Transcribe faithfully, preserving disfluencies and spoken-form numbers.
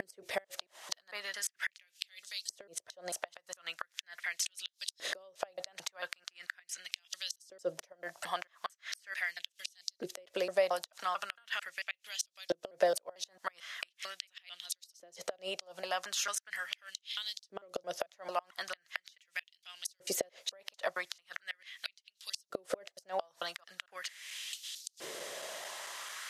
who parents and made it as carried big stories special needs by the zoning birth and parents was which goal by identity looking the incomes and the service of the term one hundred once sir parent and percent if they believe of not not how provide the rest about the build origin right holiday high on hazard says that need of eleven husband her her managed managed with term along and then mentioned her in family if he said breaking a breaching had never going to be forced go forward there's no all when I got into port